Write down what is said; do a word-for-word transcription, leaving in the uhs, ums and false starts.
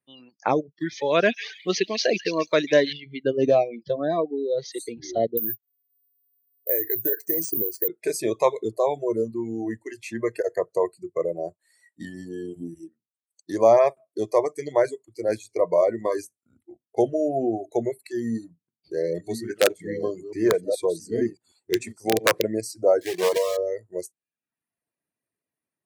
algo por fora, você consegue ter uma qualidade de vida legal. Então é algo a ser pensado, né? É, pior que tem esse lance, cara. Porque assim, eu tava, eu tava morando em Curitiba, que é a capital aqui do Paraná, e, e lá eu tava tendo mais oportunidades de trabalho, mas como, como eu fiquei é, impossibilitado de me manter ali sozinho, eu tive que voltar pra minha cidade agora, umas